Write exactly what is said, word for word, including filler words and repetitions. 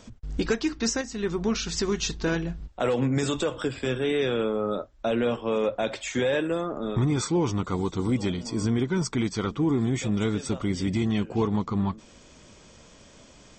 И каких писателей вы больше всего читали? Alors, mes auteurs préférés euh, à l'heure euh, actuelle. Euh... Мне сложно кого-то выделить. Из американской литературы мне очень нравятся произведения Кормака Мак.